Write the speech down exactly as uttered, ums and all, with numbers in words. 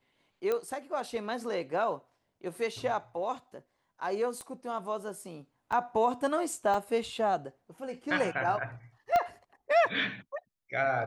Eu, sabe o que eu achei mais legal? Eu fechei a porta, aí eu escutei uma voz assim: a porta não está fechada. Eu falei, que legal.